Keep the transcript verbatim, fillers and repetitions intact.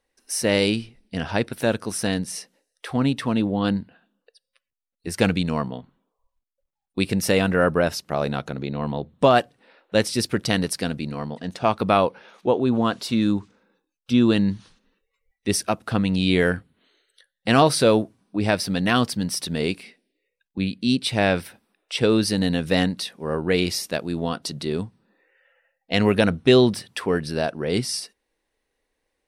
say, in a hypothetical sense, twenty twenty-one is going to be normal. We can say under our breaths, probably not going to be normal, but let's just pretend it's going to be normal and talk about what we want to do in this upcoming year. And also, we have some announcements to make. We each have chosen an event or a race that we want to do, and we're going to build towards that race.